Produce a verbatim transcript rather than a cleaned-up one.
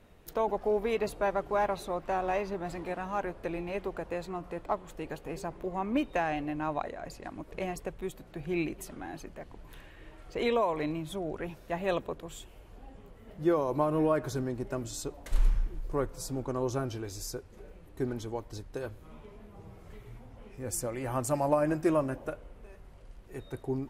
Toukokuun viides päivä, kun R S O täällä ensimmäisen kerran harjoitteli, niin etukäteen sanottiin, että akustiikasta ei saa puhua mitään ennen avajaisia, mutta eihän sitä pystytty hillitsemään sitä, kun se ilo oli niin suuri ja helpotus. Joo, mä oon ollut aikaisemminkin tämmöisessä projektissa mukana Los Angelesissa kymmenisen vuotta sitten ja, ja se oli ihan samanlainen tilanne, että, että kun